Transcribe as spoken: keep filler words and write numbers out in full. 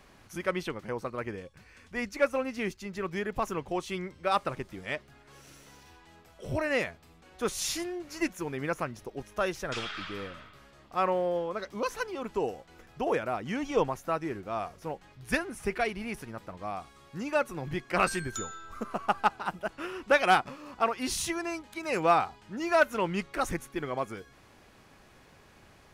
追加ミッションが解放されただけで。で、いちがつのにじゅうしちにちのデュエルパスの更新があっただけっていうね。これね、ちょっと新事実をね、皆さんにちょっとお伝えしたいなと思っていて、あのー、なんか噂によると、どうやら遊戯王マスターデュエルが、その、全世界リリースになったのが、にがつのみっからしいんですよ。だ, だから、あの、いっしゅうねん記念は、にがつのみっか説っていうのがまず、